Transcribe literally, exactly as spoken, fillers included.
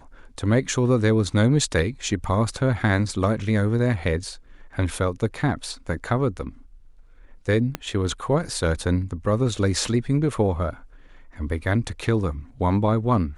To make sure that there was no mistake, she passed her hands lightly over their heads and felt the caps that covered them. Then she was quite certain the brothers lay sleeping before her, and began to kill them one by one.